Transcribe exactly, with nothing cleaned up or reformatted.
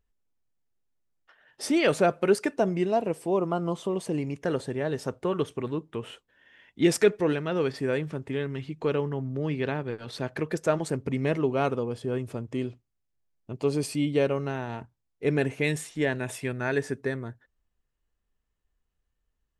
Sí, o sea, pero es que también la reforma no solo se limita a los cereales, a todos los productos. Y es que el problema de obesidad infantil en México era uno muy grave. O sea, creo que estábamos en primer lugar de obesidad infantil. Entonces sí, ya era una emergencia nacional ese tema.